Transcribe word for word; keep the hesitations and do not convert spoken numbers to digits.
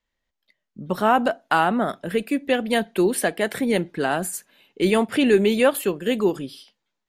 Brabham récupère bientôt sa quatrième place, ayant pris le meilleur sur Gregory.